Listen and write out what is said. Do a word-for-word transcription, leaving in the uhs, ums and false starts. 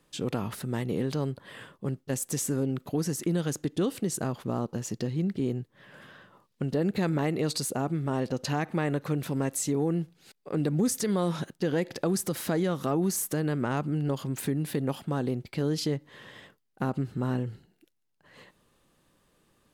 oder auch für meine Eltern. Und dass das so ein großes inneres Bedürfnis auch war, dass sie da hingehen. Und dann kam mein erstes Abendmahl, der Tag meiner Konfirmation. Und da musste man direkt aus der Feier raus, dann am Abend noch um fünf nochmal in die Kirche, Abendmahl.